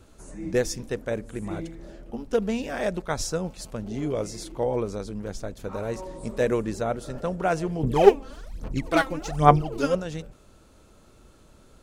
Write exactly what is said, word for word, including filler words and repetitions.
dessa intempérie climática. Como também a educação que expandiu, as escolas, as universidades federais interiorizaram-se. Então o Brasil mudou e para continuar mudando a gente